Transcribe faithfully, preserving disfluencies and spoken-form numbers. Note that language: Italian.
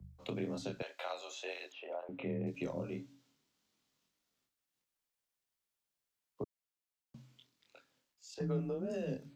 prima se per caso se c'è anche Pioli. Secondo me